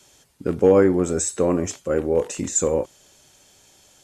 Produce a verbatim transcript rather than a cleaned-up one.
The boy was astonished by what he saw.